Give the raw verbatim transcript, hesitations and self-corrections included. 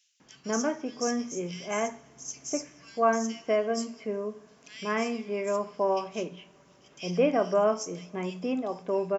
Number sequence is S six one seven two nine zero four H and date of birth is nineteen October